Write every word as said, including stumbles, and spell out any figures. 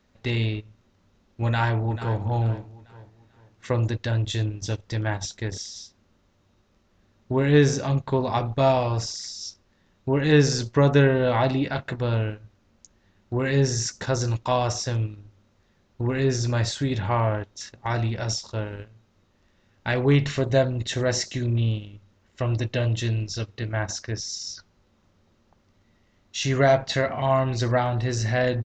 day when I will go home from the dungeons of Damascus. Where is Uncle Abbas? Where is Brother Ali Akbar? Where is Cousin Qasim? Where is my sweetheart Ali Asghar? I wait for them to rescue me from the dungeons of Damascus. She wrapped her arms around his head